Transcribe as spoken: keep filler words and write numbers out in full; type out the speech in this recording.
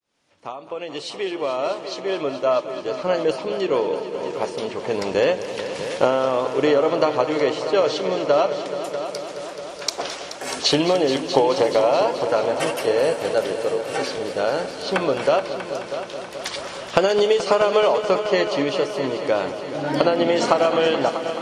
다음번에 이제 십일과 십일 문답, 이제 하나님의 섭리로 갔으면 좋겠는데, 어, 우리 여러분 다 가지고 계시죠? 십문답. 질문 읽고 제가 그 다음에 함께 대답하도록 하겠습니다. 십문답. 하나님이 사람을 어떻게 지으셨습니까? 하나님이 사람을 나